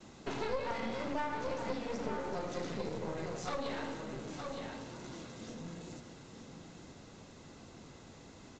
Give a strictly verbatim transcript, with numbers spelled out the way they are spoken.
And that is the use of logic for it. Oh yeah. Oh yeah.